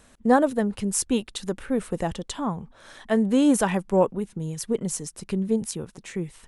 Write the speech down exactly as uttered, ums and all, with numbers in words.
None of them can speak to the proof without a tongue, and these I have brought with me as witnesses to convince you of the truth.